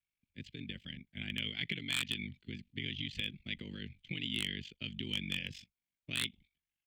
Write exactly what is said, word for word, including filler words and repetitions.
it's been different. And I know I could imagine because you said like over twenty years of doing this, like